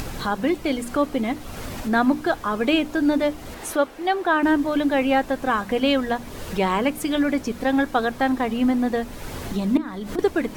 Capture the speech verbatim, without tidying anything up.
Hubble ടെലിസ്കോപ്പിന് നമുക്ക് അവിടെ എത്തുന്നത് സ്വപ്നം കാണാൻ പോലും കഴിയാത്തത്ര അകലെയുള്ള ഗാലക്സികളുടെ ചിത്രങ്ങൾ പകർത്താൻ കഴിയുമെന്നത് എന്നെ അത്ഭുതപ്പെടുത്തി.